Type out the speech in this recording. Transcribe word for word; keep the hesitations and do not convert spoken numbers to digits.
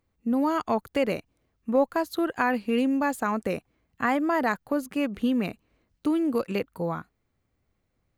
ᱱᱚᱣᱟ ᱚᱠᱛᱮᱨᱮ, ᱵᱚᱠᱟᱥᱩᱨ ᱟᱨ ᱦᱤᱲᱤᱢᱵᱟ ᱥᱟᱣᱛᱮ ᱟᱭᱢᱟ ᱨᱟᱠᱷᱚᱥ ᱜᱮ ᱵᱷᱤᱢ ᱮ ᱛᱩᱧ ᱜᱚᱡ ᱞᱮᱫ ᱠᱚᱣᱟ ᱾